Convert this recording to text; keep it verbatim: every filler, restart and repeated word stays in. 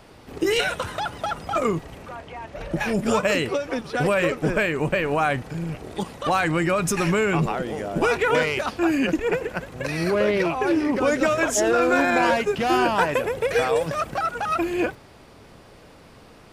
Wait, wait, wait, wait, Wag. Wag, we're going to the moon. Oh, you guys. We're going. Wait. Wait. Oh, we're going to the moon. Oh my God.